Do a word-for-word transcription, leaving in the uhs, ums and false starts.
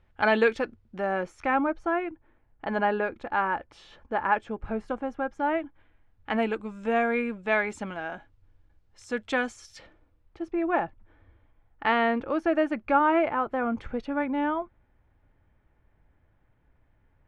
And I looked at the scam website, and then I looked at the actual post office website, and they look very, very similar. So just, just be aware. And also there's a guy out there on Twitter right now